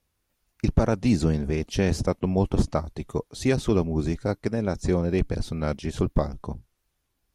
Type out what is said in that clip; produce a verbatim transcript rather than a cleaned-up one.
Il Paradiso invece è stato molto statico, sia sulla musica che nell'azione dei personaggi sul palco.